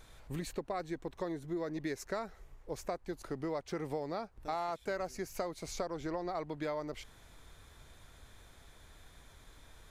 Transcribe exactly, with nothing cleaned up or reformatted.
W listopadzie pod koniec była niebieska, ostatnio była czerwona, a teraz jest cały czas szaro-zielona albo biała na przykład.